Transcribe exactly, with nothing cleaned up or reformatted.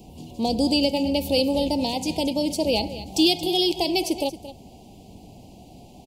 മധു നീലകണ്ഠന്റെ ഫ്രെയിമുകളുടെ magic അനുഭവിച്ചറിയാൻ തിയേറ്ററുകളിൽ തന്നെ ചിത്രം